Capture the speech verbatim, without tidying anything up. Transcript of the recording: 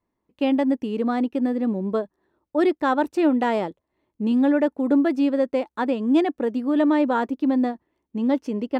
ക്കേണ്ടെന്ന് തീരുമാനിക്കുന്നതിന് മുമ്പ് ഒരു കവർച്ചയുണ്ടായാൽ നിങ്ങളുടെ കുടുംബജീവിതത്തെ അതെങ്ങനെ പ്രതികൂലമായി ബാധിക്കുമെന്ന് നിങ്ങൾ ചിന്തിക്കണം.